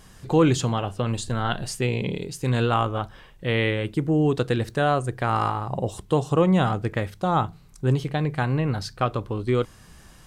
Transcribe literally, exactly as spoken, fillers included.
Κόλλησε ο μαραθώνιος στην, στη, στην Ελλάδα, ε, εκεί που τα τελευταία δεκαοκτώ χρόνια, δεκαεπτά, δεν είχε κάνει κανένας κάτω από δύο ώρες.